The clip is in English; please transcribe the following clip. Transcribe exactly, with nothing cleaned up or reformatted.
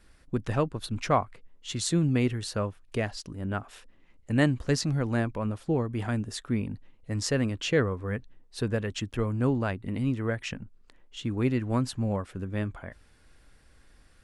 With the help of some chalk, she soon made herself ghastly enough, and then placing her lamp on the floor behind the screen and setting a chair over it so that it should throw no light in any direction, she waited once more for the vampire.